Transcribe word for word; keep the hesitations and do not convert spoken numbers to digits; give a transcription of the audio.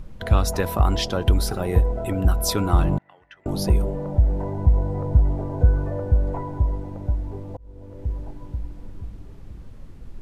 Podcast der Veranstaltungsreihe im Nationalen Automuseum.